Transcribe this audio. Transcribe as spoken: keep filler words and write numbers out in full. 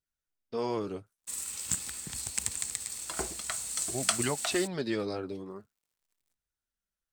Doğru. Bu blockchain mi diyorlardı ona?